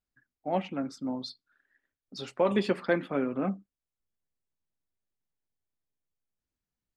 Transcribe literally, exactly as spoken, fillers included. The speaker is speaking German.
Orangenangstmaus. Also sportlich auf keinen Fall, oder?